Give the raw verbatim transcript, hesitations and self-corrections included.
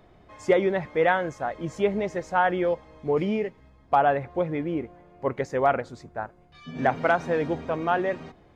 si hay una esperanza y si es necesario morir para después vivir, porque se va a resucitar. La frase de Gustav Mahler